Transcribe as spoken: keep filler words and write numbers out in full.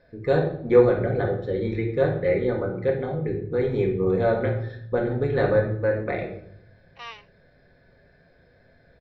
Liên kết, vô hình đó là một sợi dây liên kết để cho mình kết nối được với nhiều người hơn đó. Bên hông biết là bên bên bạn. Ừm.